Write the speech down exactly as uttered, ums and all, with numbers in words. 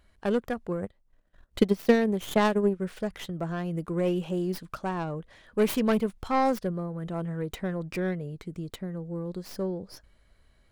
I looked upward, to discern the shadowy reflection behind the grey haze of cloud, where she might have paused a moment on her eternal journey to the eternal world of souls.